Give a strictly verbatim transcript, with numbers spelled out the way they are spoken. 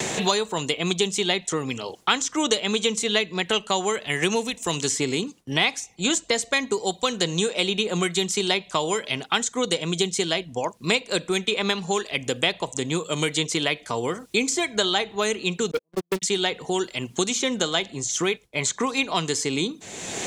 Wire from the emergency light terminal. Unscrew the emergency light metal cover and remove it from the ceiling. Next, use test pen to open the new L E D emergency light cover and unscrew the emergency light board. Make a twenty millimeter hole at the back of the new emergency light cover. Insert the light wire into the emergency light hole and position the light in straight and screw it on the ceiling.